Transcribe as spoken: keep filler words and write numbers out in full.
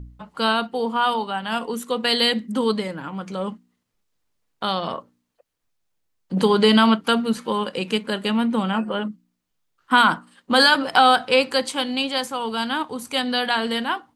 आपका पोहा होगा ना, उसको पहले धो देना, मतलब अ, धो देना मतलब उसको एक एक करके मत धोना पर। हाँ, मतलब अ, एक छन्नी जैसा होगा ना, उसके अंदर डाल देना।